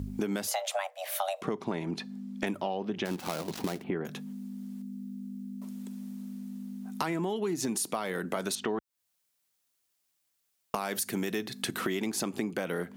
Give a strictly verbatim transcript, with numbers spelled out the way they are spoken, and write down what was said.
the message might be fully proclaimed, and all the Gentiles might hear it. I am always inspired by the story of lives committed to creating something better